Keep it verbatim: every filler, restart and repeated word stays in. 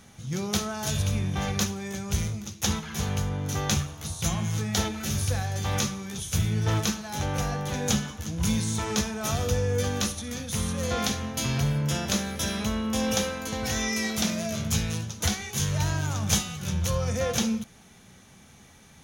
Your eyes give you away. Something inside you is feeling like I do. We said all there is to say. Baby, break down and go ahead and